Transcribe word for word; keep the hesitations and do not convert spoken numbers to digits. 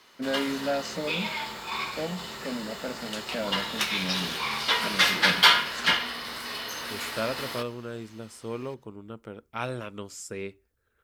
Una isla solo o con una persona que habla continuamente. Bueno, supongo. Estar atrapado en una isla solo con una per... ¡Hala! No sé.